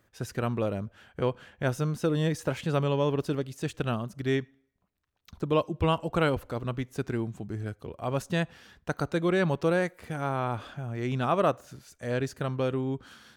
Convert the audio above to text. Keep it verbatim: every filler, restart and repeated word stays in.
se Scramblerem. Jo? Já jsem se do něj strašně zamiloval v roce dva tisíce čtrnáct, kdy to byla úplná okrajovka v nabídce Triumphu, bych řekl. A vlastně ta kategorie motorek a její návrat z éry Scramblerů